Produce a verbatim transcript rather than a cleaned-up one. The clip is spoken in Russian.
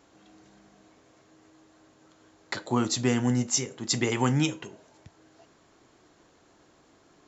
какой у тебя иммунитет у тебя его нету